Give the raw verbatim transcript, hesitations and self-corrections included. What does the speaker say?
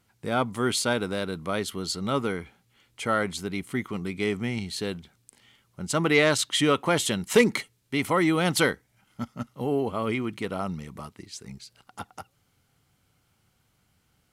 The obverse side of that advice was another charge that he frequently gave me. He said, "When somebody asks you a question, think before you answer." Oh, how he would get on me about these things.